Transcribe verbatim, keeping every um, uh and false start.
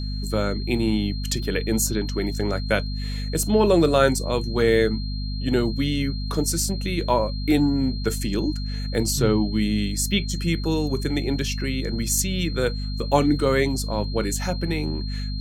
of um, any particular incident or anything like that. It's more along the lines of where, you know, we consistently are in the field, and so we speak to people within the industry and we see the, the ongoings of what is happening.